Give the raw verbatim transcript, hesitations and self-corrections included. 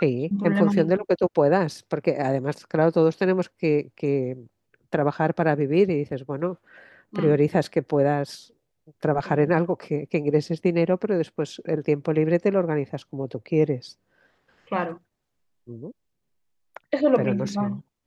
Sí, en problema función de lo ninguno. que tú puedas, porque además, claro, todos tenemos que, que trabajar para vivir y dices, bueno, Mm, priorizas que puedas trabajar en algo que, que ingreses dinero, pero después el tiempo libre te lo organizas como tú quieres, claro, ¿no? eso es lo Pero no sé. principal.